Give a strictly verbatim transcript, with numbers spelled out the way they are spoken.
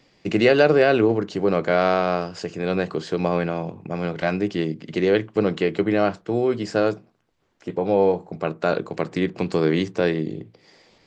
Te quería hablar de algo porque, bueno, acá se genera una discusión más o menos, más o menos grande que, que quería ver, bueno, qué, qué opinabas tú y quizás que podamos compartir, compartir puntos de vista y,